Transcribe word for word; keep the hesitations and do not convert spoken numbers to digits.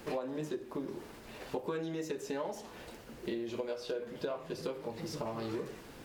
pour animer cette, co- pour co-animer cette séance. Et je remercierai plus tard Christophe quand il sera arrivé.